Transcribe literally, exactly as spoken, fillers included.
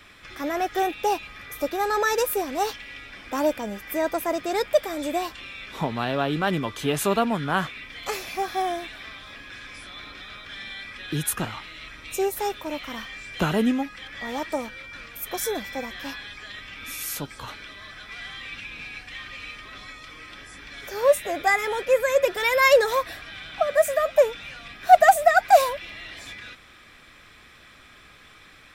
かなめくんって素敵な名前ですよね。誰かに必要とされてるって感じで。お前は今にも消えそうだもんな。いつから？小さい頃から。誰にも？親と少しの人だけ。そっか。どうして誰も気づいてくれないの？私だって私だって